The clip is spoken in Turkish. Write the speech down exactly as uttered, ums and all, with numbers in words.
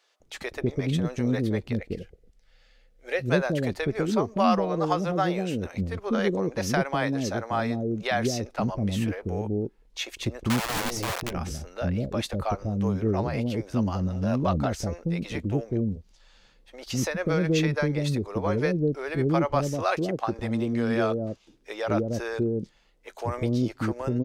Tüketebilmek için önce üretmek gerekir. Üretmeden tüketebiliyorsan var olanı hazırdan yiyorsun demektir. Bu da ekonomide sermayedir. Sermaye yersin tamam bir süre, bu çiftçinin toprağı ziyaretidir aslında. İlk başta karnını doyurur ama ekim zamanında bakarsın ekecek tohum yok. Şimdi iki sene böyle bir şeyden geçtik global ve öyle bir para bastılar ki pandeminin göğe yarattığı ekonomik yıkımın